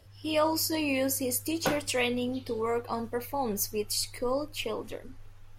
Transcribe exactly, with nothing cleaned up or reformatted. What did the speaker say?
He also used his teacher training to work on performance with school children.